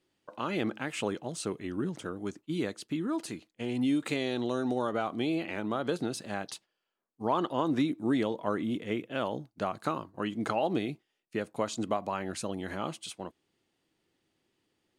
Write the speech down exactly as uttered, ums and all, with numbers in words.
I am actually also a realtor with E X P Realty, and you can learn more about me and my business at ron on the real, R E A L dot com, or you can call me if you have questions about buying or selling your house. Just want to